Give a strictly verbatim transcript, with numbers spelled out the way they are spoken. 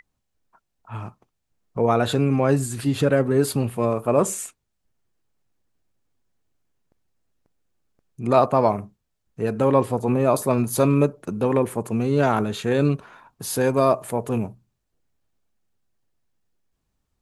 آه. هو علشان المعز فيه شارع باسمه فخلاص. لا طبعا. هي الدولة الفاطمية أصلا اتسمت الدولة الفاطمية علشان السيدة فاطمة.